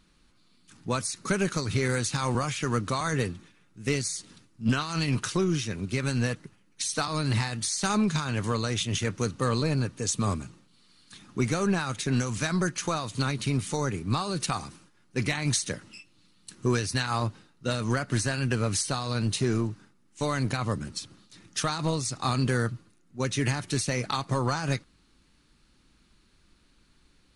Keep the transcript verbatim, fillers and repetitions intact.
What's critical here is how Russia regarded this non-inclusion, given that Stalin had some kind of relationship with Berlin at this moment. We go now to November twelfth, nineteen forty. Molotov, the gangster, who is now the representative of Stalin to foreign governments, travels under what you'd have to say operatic